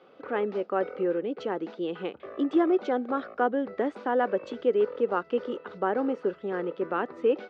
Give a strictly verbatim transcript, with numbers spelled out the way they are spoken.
Crime record bureau ने जारी किए हैं। इंडिया में चंद माह कबल दस साला बच्ची के रेप के वाक़े की अखबारों में सुर्खियां आने के बाद से